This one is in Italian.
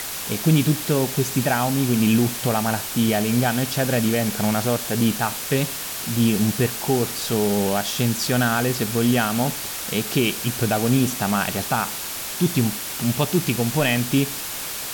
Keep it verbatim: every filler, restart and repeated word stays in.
E quindi tutti questi traumi, quindi il lutto, la malattia, l'inganno eccetera, diventano una sorta di tappe di un percorso ascensionale, se vogliamo, e che il protagonista, ma in realtà tutti, un po' tutti i componenti,